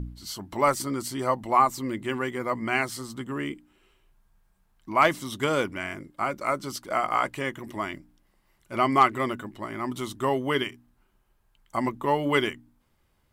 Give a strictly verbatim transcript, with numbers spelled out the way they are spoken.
Just a blessing to see her blossom and get ready to get her master's degree. Life is good, man. I, I just, I, I can't complain. And I'm not going to complain. I'm going to just go with it. I'm going to go with it.